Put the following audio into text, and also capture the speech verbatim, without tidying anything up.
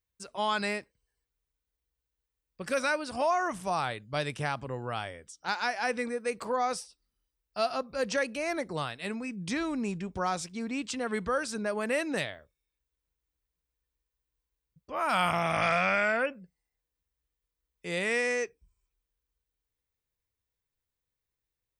on it because I was horrified by the Capitol riots. I, I, I think that they crossed a, a, a gigantic line, and we do need to prosecute each and every person that went in there. But it